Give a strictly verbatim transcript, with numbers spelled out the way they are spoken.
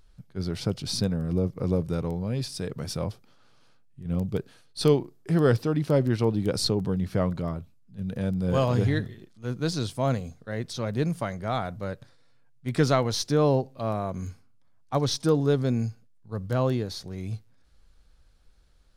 because they're such a sinner. I love I love that old one. I used to say it myself, you know. But so here we are, thirty-five years old. You got sober and you found God. And and the, well, the, here this is funny, right? So I didn't find God, but because I was still um, I was still living rebelliously.